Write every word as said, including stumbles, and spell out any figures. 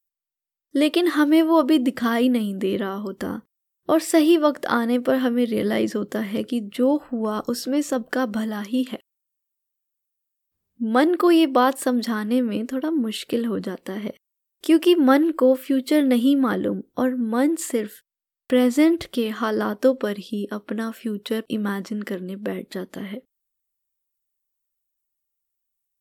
لیکن ہمیں وہ ابھی دکھائی نہیں دے رہا ہوتا، اور صحیح وقت آنے پر ہمیں ریئلائز ہوتا ہے کہ جو ہوا اس میں سب کا بھلا ہی ہے۔ من کو یہ بات سمجھانے میں تھوڑا مشکل ہو جاتا ہے، کیونکہ من کو فیوچر نہیں معلوم، اور من صرف پریزنٹ کے حالاتوں پر ہی اپنا فیوچر امیجن کرنے بیٹھ جاتا ہے۔